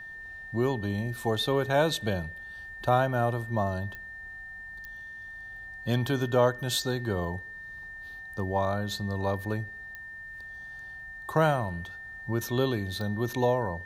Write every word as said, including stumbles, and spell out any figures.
will be, for so it has been, time out of mind. Into the darkness they go, the wise and the lovely, crowned with lilies and with laurel,